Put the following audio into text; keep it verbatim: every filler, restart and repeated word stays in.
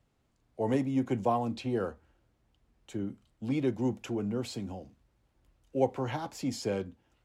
Or maybe you could volunteer to lead a group to a nursing home. Or perhaps, he said,